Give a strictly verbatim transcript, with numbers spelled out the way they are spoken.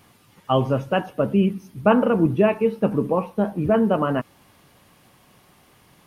Els estats petits van rebutjar aquesta proposta i van demanar